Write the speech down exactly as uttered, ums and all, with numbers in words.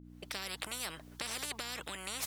कार्यक नियम पहली बार उन्नीस